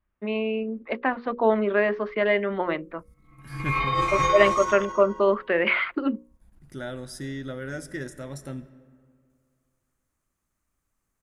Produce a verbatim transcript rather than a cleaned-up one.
Mi, estas son como mis redes sociales en un momento, para encontrarme con todos ustedes. Claro, sí, la verdad es que está bastante